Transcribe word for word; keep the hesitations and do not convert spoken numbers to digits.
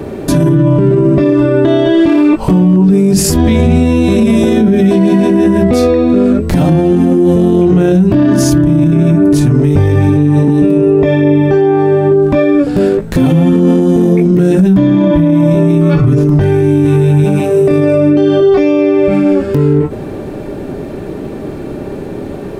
Holy Spirit, come and speak to me. Come and be with me.